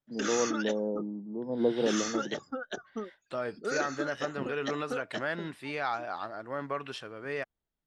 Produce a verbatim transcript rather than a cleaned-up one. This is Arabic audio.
اللي هو ال- اللون الازرق اللي هناك ده. طيب في عندنا يا فندم غير اللون الازرق كمان في ع- ع- الوان برضو شبابيه